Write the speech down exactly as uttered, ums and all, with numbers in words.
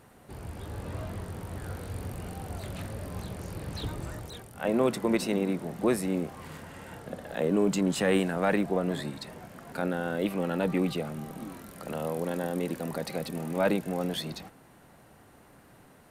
I know tikombeti niriko because I know tini China variko vanozviita kana even wana na Belgium kana una na America mukati kati mu variko vanozviita